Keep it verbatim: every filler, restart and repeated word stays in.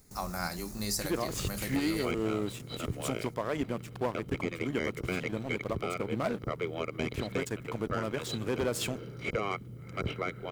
เอาหน้ายุคนี้เศรษฐกิจไม่ค่อยดี Si tu es toujours pareil, eh bien tu pourras arrêter quand tu veux. Il n'y a pas de souci. Évidemment, on n'est pas là pour se faire du mal. Et puis en fait, c'est complètement l'inverse, une révélation.